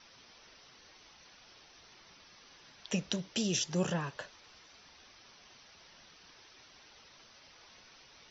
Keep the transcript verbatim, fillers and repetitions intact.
Ты тупишь, дурак.